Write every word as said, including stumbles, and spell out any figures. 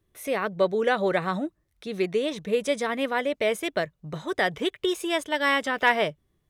से आग बबूला हो रहा हूँ कि विदेश भेजे जाने वाले पैसे पर बहुत अधिक टी सी एस लगाया जाता है।